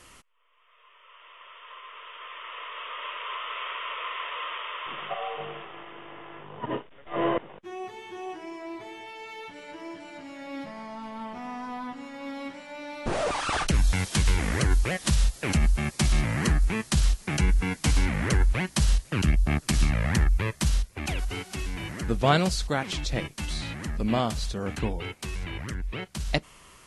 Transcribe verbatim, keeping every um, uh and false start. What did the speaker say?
The Vinyl Scratch Tapes, The Master Record.